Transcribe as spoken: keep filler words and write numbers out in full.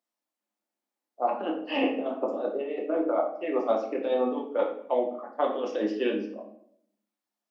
あ、なるほど。えーなんか、慶吾さん、試験体のどっか科目担当したりしてるんですか？